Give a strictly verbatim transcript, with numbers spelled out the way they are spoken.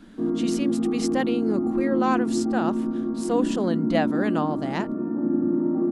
She seems to be studying a queer lot of stuff, social endeavor and all that.